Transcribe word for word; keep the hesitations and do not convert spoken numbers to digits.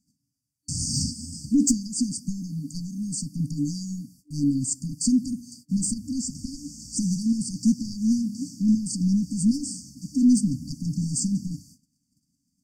Muchas gracias por habernos acompañado en Spark Center. Nosotros seguiremos aquí todavía unos minutos más, aquí mismo, a continuación.